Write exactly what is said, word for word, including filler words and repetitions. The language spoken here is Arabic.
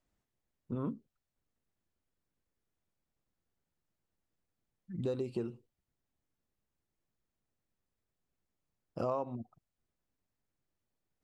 مم. ده ليه كده؟ اه.